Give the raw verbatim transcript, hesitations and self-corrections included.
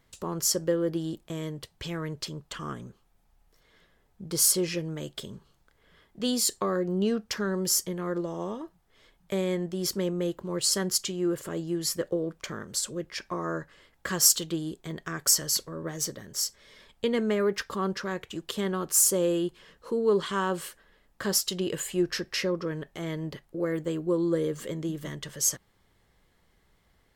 responsibility and parenting time. Decision making. These are new terms in our law, and these may make more sense to you if I use the old terms, which are custody and access or residence. In a marriage contract, you cannot say who will have custody of future children and where they will live in the event of a separation.